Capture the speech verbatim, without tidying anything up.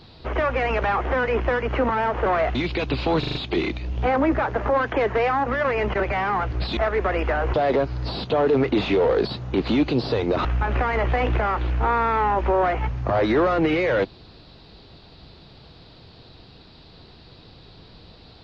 Still getting about thirty, thirty-two miles away. You've got the four speed. And we've got the four kids. They all really enjoy Gallon. Everybody does. Saga, stardom is yours. If you can sing the... I'm trying to think. Uh, oh, boy. All right, you're on the air.